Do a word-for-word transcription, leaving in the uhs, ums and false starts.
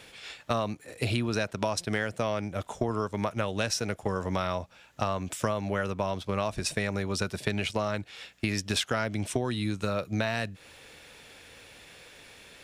Um, he was at the Boston Marathon a quarter of a mile, no, less than a quarter of a mile um, from where the bombs went off. His family was at the finish line. He's describing for you the mad